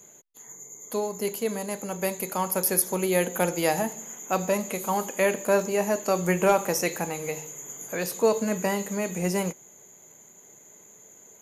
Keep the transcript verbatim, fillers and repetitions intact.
तो देखिए मैंने अपना बैंक अकाउंट सक्सेसफुली ऐड कर दिया है। अब बैंक अकाउंट ऐड कर दिया है तो अब विड्रॉ कैसे करेंगे, अब इसको अपने बैंक में भेजेंगे।